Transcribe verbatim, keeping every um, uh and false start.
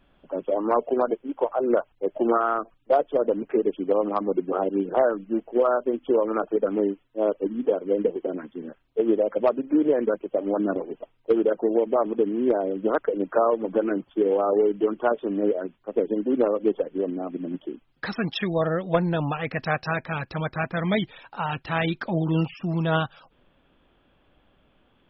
kansu, amma kuma da ikon Allah da kuma dacewa da muka yi da shugaban Muhammadu Buhari har yanzu kowa san cewa muna sai da mai ɗari da arba'in da hudu a Najeriya. Saboda haka ba duk duniya da ta samu wannan rahoton. Saboda kuma ba mu da niyya yanzu haka in kawo maganan cewa wai don tashin mai a kasashen duniya zai shafi wannan abin da muke. Kasancewar wannan ma'aikata taka ta matatar mai ta yi ƙaurin suna